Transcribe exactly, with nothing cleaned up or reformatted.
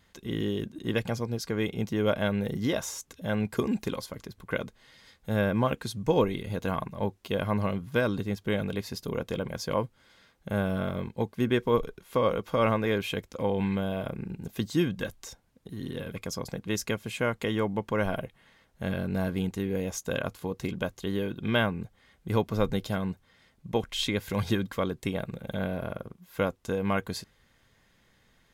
I, i veckans avsnitt ska vi intervjua en gäst, en kund till oss faktiskt på Cred. Eh, Marcus Borg heter han och eh, han har en väldigt inspirerande livshistoria att dela med sig av. Eh, och vi ber på för, förhand ursäkt om eh, för ljudet i eh, veckans avsnitt. Vi ska försöka jobba på det här eh, när vi intervjuar gäster att få till bättre ljud. Men vi hoppas att ni kan bortse från ljudkvaliteten eh, för att eh, Marcus